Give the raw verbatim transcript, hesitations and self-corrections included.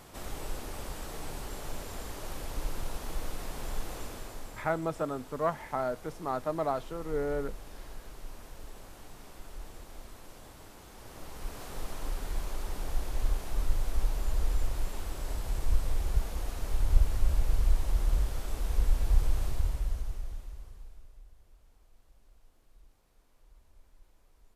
حابب مثلا تروح تسمع تامر عاشور.